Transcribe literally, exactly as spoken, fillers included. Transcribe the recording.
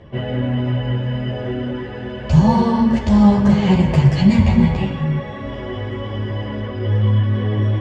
遠く遠く遥か彼方まで